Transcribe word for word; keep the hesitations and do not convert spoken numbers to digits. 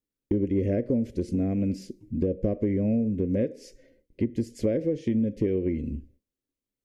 Über die Herkunft des Namens der Papillon de Metz gibt es zwei verschiedene Theorien.